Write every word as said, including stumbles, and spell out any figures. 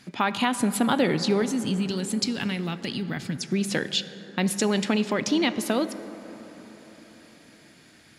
podcasts and some others. Yours is easy to listen to, and I love that you reference research. I'm still in twenty fourteen episodes,